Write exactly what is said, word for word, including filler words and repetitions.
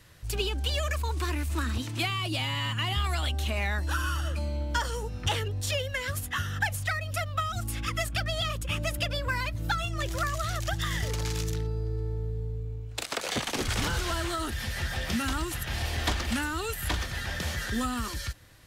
To be a beautiful butterfly. Yeah, yeah, I don't really care. O M G, Mouse! I'm starting to molt! This could be it! This could be where I finally grow up! How do I look? Mouse? Mouse? Wow.